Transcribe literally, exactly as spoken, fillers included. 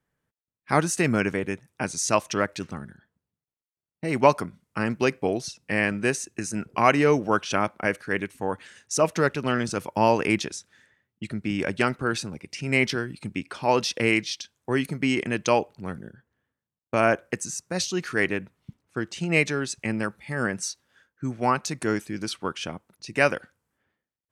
How to stay motivated as a self-directed learner. Hey, welcome. I'm Blake Bowles, and this is an audio workshop I've created for self-directed learners of all ages. You can be a young person like a teenager, you can be college-aged, or you can be an adult learner. But it's especially created for teenagers and their parents who want to go through this workshop together.